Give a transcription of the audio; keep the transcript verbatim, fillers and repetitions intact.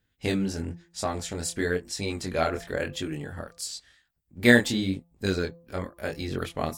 hymns and songs from the Spirit, singing to God with gratitude in your hearts. Guarantee there's a, a, a easy response